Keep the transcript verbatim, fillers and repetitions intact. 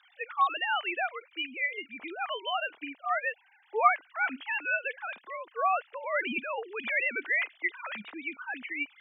The commonality that we're seeing here is you do have a lot of these artists who aren't from Canada. They're kind of broke across the board. You know, when you're an immigrant, you're coming to a new country.